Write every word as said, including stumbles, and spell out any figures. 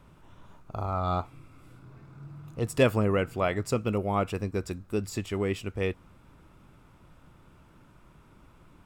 Uh, it's definitely a red flag. It's something to watch. I think that's a good situation to pay.